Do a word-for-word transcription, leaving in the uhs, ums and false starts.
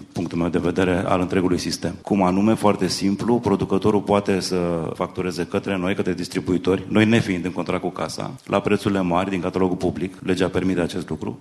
punctul meu de vedere, al întregului sistem. Cum anume, foarte simplu, producătorul poate să factureze către noi, către distribuitori, noi nefiind în contract cu casa, la prețurile mari din catalogul public, legea permite acest lucru,